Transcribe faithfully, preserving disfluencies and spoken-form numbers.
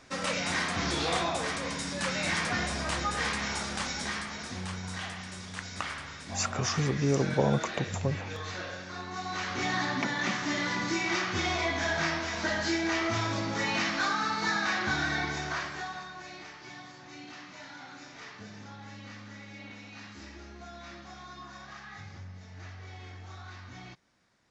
Скажи, Сбербанк тупой.